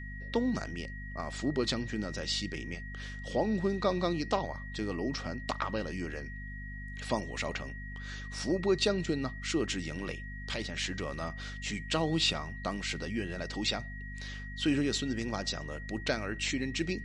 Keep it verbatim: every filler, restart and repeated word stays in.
东南面啊，伏伯将军呢在西北面。黄昏刚刚一到啊，这个楼船打败了越人，放火烧城。伏伯将军呢设置营垒，派遣使者呢去招降当时的越人来投降。所以说这孙子兵法讲的不战而屈人之兵